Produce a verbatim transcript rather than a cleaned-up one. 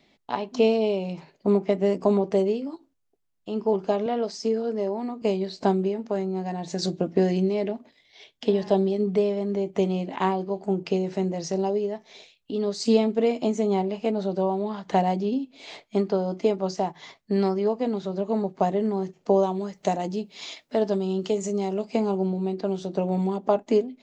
Hay que, como que te, como te digo, inculcarle a los hijos de uno que ellos también pueden ganarse su propio dinero, que ellos Claro, también deben de tener algo con que defenderse en la vida y no siempre enseñarles que nosotros vamos a estar allí en todo tiempo. O sea, no digo que nosotros como padres no es- podamos estar allí, pero también hay que enseñarlos que en algún momento nosotros vamos a partir